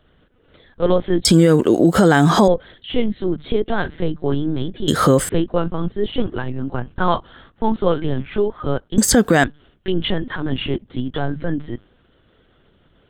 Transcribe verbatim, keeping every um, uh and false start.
俄罗斯侵略乌克兰后，迅速切断非国营媒体和非官方资讯来源管道，封锁脸书和 Instagram， 并称他们是极端分子。